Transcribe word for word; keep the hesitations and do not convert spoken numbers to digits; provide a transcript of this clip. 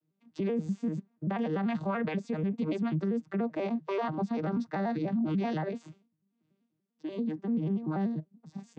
quieres darle la mejor versión de ti mismo, entonces creo que ahí vamos, ahí vamos cada día, un día a la vez. Sí, yo también igual, o sea, sí.